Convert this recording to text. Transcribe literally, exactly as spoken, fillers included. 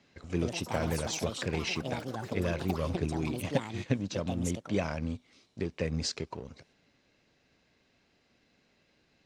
velocità nella sua crescita e l'arrivo anche lui, diciamo, nei piani del tennis che conta.